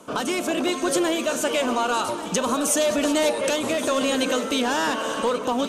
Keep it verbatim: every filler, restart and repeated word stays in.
अजी फिर भी कुछ नहीं कर सके हमारा, जब हमसे भिड़ने कई कई टोलियां निकलती हैं और पहुंच